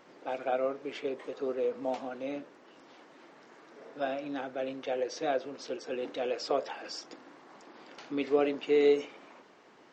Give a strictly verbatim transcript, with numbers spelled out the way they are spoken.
برقرار بشه به طور ماهانه و این اولین جلسه از اون سلسله جلسات هست. امیدواریم که